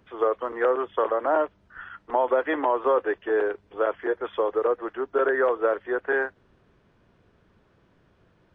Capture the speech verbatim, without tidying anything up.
هزار نیاز سالانه است. مابقی مازاده که ظرفیت صادرات وجود داره یا ظرفیت